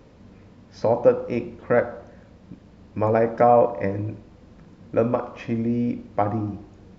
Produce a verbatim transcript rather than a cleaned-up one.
salted egg crab Ma Lai Gao and Lemak Cili Padi